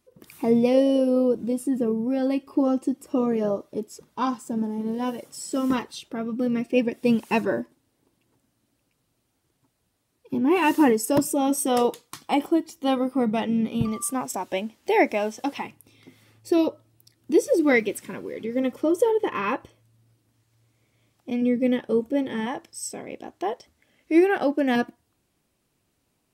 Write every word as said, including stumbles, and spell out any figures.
Hello, this is a really cool tutorial. It's awesome and I love it so much. Probably my favorite thing ever. And my iPod is so slow, so I clicked the record button and it's not stopping. There it goes. Okay. So this is where it gets kind of weird. You're going to close out of the app and you're going to open up, sorry about that. You're going to open up